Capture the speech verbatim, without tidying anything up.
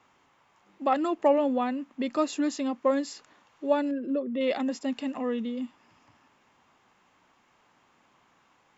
But no problem one because real Singaporeans one look they understand can already.